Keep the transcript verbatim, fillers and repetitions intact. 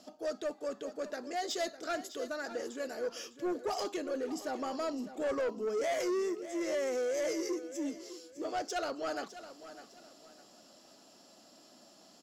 Koto koto kota mais j'ai trente ans a besoin na yo pourquoi aucun no lelisa maman mkolo boye indi indi mama chala mwana